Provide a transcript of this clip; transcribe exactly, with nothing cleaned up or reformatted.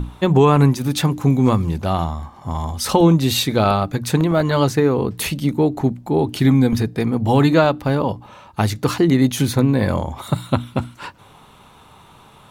뭐 하는지도 참 궁금합니다. 어, 서은지 씨가 백천님 안녕하세요. 튀기고 굽고 기름 냄새 때문에 머리가 아파요. 아직도 할 일이 줄 섰네요.